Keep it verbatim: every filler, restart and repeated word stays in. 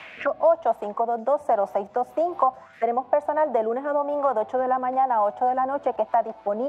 ocho ocho, cinco dos dos, cero seis dos cinco. Tenemos personal de lunes a domingo de ocho de la mañana a ocho de la noche que está disponible